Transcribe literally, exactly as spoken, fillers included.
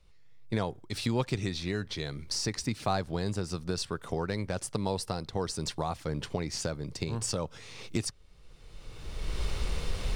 You know, if you look at his year, Jim, sixty-five wins as of this recording, that's the most on tour since Rafa in twenty seventeen. Mm. So it's